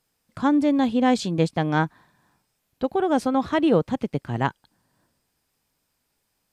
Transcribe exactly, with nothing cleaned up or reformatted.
完全な避雷針でしたが、ところがその針を立ててから、